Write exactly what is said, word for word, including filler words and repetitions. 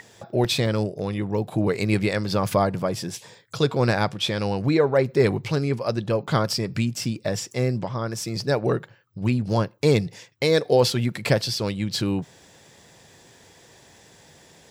or channel on your Roku or any of your Amazon Fire devices. Click on the Apple channel, and we are right there with plenty of other dope content. B T S N, Behind the Scenes Network. We want in. And also, you can catch us on YouTube.